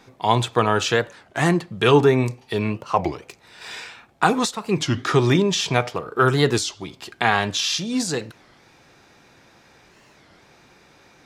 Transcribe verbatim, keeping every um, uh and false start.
entrepreneurship, and building in public. I was talking to Colleen Schnettler earlier this week, and she's a